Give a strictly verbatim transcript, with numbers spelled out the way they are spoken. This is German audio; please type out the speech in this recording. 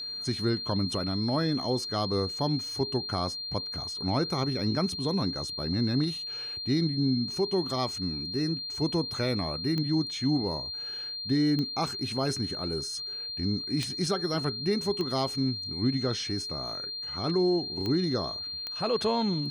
Herzlich willkommen zu einer neuen Ausgabe vom Fotocast Podcast. Und heute habe ich einen ganz besonderen Gast bei mir, nämlich den Fotografen, den Fototrainer, den YouTuber, den, ach, ich weiß nicht alles, den, ich, ich sage jetzt einfach den Fotografen Rüdiger Scheestag. Hallo Rüdiger. Hallo Tom,